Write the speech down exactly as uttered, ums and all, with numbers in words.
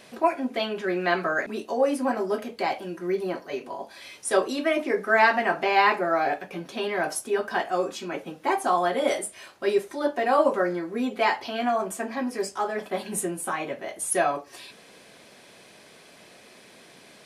Important thing to remember, we always want to look at that ingredient label. So even if you're grabbing a bag or a, a container of steel cut oats, you might think that's all it is. Well, you flip it over and you read that panel, and sometimes there's other things inside of it. So